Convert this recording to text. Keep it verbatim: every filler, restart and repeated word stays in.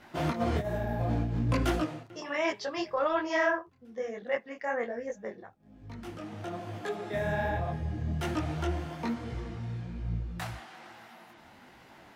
Y me he hecho mi colonia de réplica de la Vía Svelta.